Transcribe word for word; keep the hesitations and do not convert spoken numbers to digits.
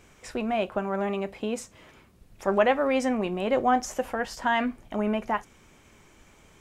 we make when we're learning a piece. For whatever reason, we made it once the first time, and we make that